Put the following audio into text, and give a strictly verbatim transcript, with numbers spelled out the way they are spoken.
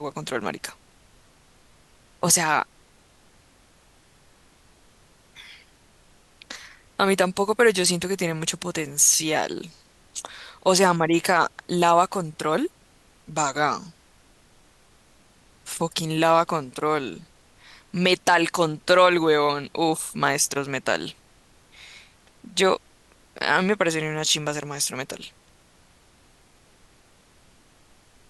agua control, marica. O sea, a mí tampoco, pero yo siento que tiene mucho potencial. O sea, marica, lava control, vaga. Fucking lava control. Metal control, huevón. Uf, maestros metal. Yo, a mí me parecería una chimba ser maestro metal.